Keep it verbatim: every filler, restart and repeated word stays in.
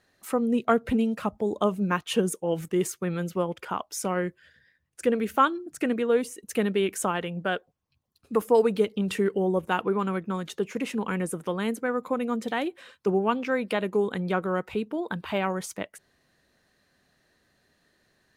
from the opening couple of matches of this Women's World Cup. So it's going to be fun, it's going to be loose, it's going to be exciting. But before we get into all of that, we want to acknowledge the traditional owners of the lands we're recording on today, the Wurundjeri, Gadigal and Yuggera people, and pay our respects